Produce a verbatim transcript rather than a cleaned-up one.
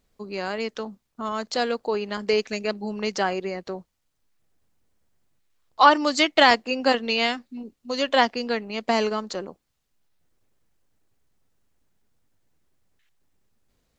हो गया यार ये तो। हाँ चलो कोई ना, देख लेंगे, अब घूमने जा ही रहे हैं तो। और मुझे ट्रैकिंग करनी है, मु- मुझे ट्रैकिंग करनी है, पहलगाम चलो।